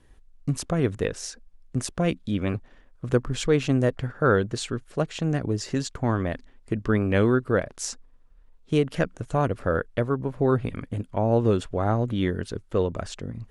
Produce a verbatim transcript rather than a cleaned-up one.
In spite of this, in spite even of the persuasion that to her this reflection that was his torment could bring no regrets, he had kept the thought of her ever before him in all those wild years of filibustering.